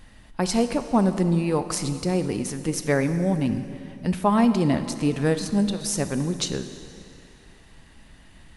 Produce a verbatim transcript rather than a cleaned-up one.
I take up one of the New York City dailies of this very morning and find in it the advertisement of seven witches.